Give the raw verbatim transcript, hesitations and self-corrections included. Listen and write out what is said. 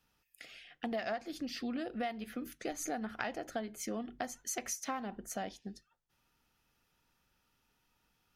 An der örtlichen Schule werden die Fünftklässler nach alter Tradition als Sextaner bezeichnet.